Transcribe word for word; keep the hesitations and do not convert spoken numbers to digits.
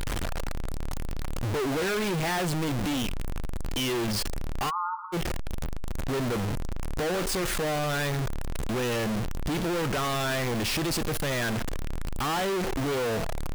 But where he has me beat is I, when the bullets are flying, when people are dying, when the shit is hit the fan, I will